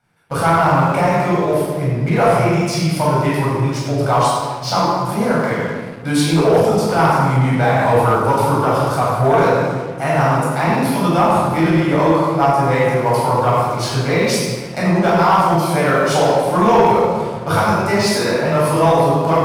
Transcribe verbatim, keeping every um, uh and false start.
We gaan namelijk kijken of in de middageditie van de Dit Wordt Nieuws podcast zou werken. Dus in de ochtend praten we jullie bij over wat voor dag het gaat worden. En aan het eind van de dag willen we je ook laten weten wat voor dag het is geweest en hoe de avond verder zal verlopen. We gaan het testen en dan vooral op het